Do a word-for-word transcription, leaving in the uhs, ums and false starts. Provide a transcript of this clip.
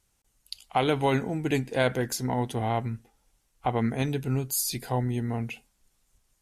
Alle wollen unbedingt Airbags im Auto haben, aber am Ende benutzt sie kaum jemand.